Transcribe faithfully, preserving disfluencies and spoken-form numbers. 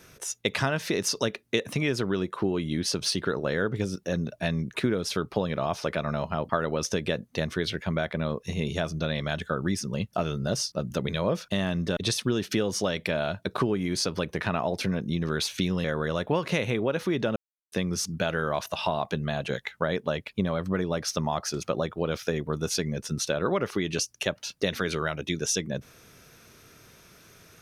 It's, it kind of it's like it, I think it is a really cool use of Secret Lair because and and kudos for pulling it off. Like I don't know how hard it was to get Dan Fraser to come back. I know he hasn't done any Magic art recently, other than this uh, that we know of, and uh, it just really feels like uh, a cool use of like the kind of alternate universe feeling where you're like, well, okay, hey, what if we had done things better off the hop in Magic, right? Like, you know, everybody likes the Moxes, but like, what if they were the Signets instead? Or what if we had just kept Dan Fraser around to do the Signet?